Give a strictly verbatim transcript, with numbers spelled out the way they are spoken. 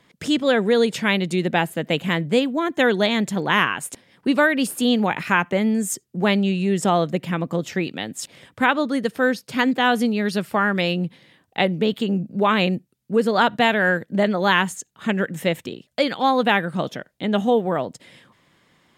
People are really trying to do the best that they can. They want their land to last. We've already seen what happens when you use all of the chemical treatments. Probably the first ten thousand years of farming and making wine was a lot better than the last one hundred fifty in all of agriculture, in the whole world.